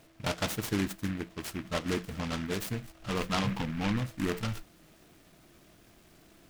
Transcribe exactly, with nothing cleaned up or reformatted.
La casa se distingue por sus tabletes holandeses adornados con monos y otras